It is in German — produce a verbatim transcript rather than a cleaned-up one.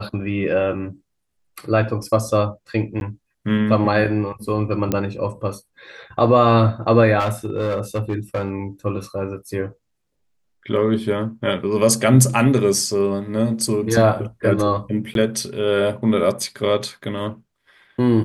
Sachen wie ähm, Leitungswasser trinken, hm. vermeiden und so, und wenn man da nicht aufpasst. Aber, aber ja, es äh, ist auf jeden Fall ein tolles Reiseziel. Glaube ich, ja. Ja, also was ganz anderes, so, ne? Zu, zu, Ja, also genau. komplett äh, hundertachtzig Grad, genau. Hm.